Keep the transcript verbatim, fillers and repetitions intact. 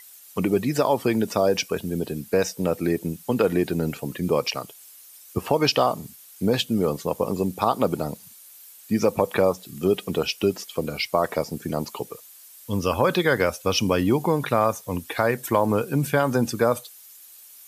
Und über diese aufregende Zeit sprechen wir mit den besten Athleten und Athletinnen vom Team Deutschland. Bevor wir starten, möchten wir uns noch bei unserem Partner bedanken. Dieser Podcast wird unterstützt von der Sparkassen-Finanzgruppe. Unser heutiger Gast war schon bei Joko und Klaas und Kai Pflaume im Fernsehen zu Gast.